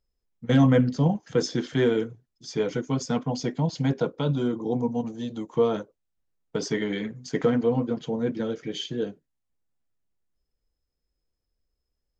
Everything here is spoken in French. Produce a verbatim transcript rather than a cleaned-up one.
Mais en même temps, enfin, c'est fait, heu, c'est à chaque fois, c'est un peu en séquence, mais tu as pas de gros moments de vide ou quoi. Enfin, c'est c'est quand même vraiment bien tourné, bien réfléchi, heu.